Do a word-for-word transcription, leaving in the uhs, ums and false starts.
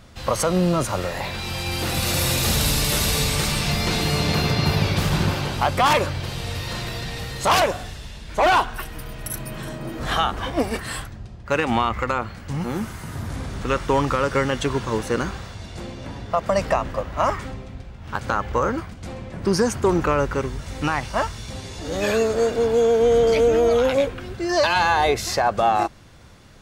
प्रसन्न झालोय. हात काढ. सोड. सोडा. हा खरे माकडा, तुला तोंड काळं करण्याची खूप हौस आहे ना. आपण एक काम करू. हा आता आपण तुझंच तोंड काळं करू. नाही शाबास.